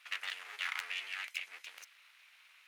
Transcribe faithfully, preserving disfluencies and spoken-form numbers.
Rebellion der Armenier gegen die